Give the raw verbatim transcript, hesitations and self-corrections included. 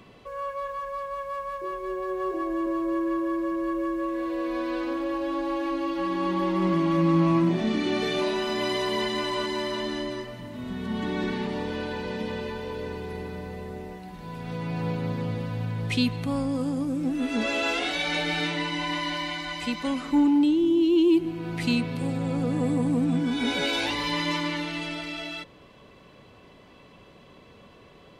People, people who need people,